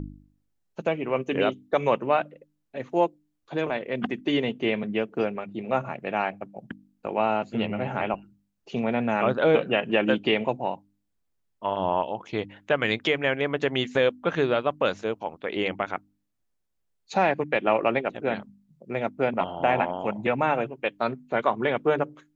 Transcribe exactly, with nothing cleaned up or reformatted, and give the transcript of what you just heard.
ถ้าจำผิดว่ามันจะมีกำหนดว่าไอ้พวกเขาเรียกอะไร entity ในเกมมันเยอะเกินบางทีมันก็หายไปได้ครับผมแต่ว่าส่วนใหญ่ไม่ค่อยหายหรอกทิ้งไว้นานๆอย่าอย่ารีเกมก็พออ๋อโอเคแต่หมายถึงเกมแนวนี้มันจะมีเซิร์ฟก็คือเราต้องเปิดเซิร์ฟของตัวเองป่ะครับใช่คุณเป็ดเราเราเล่นกับเพื่อนเล่นกับเพื่อนแบบได้หลายคนเยอะมากเลยคุณเป็ดตอนสมัยก่อนเล่นกับเพื่อน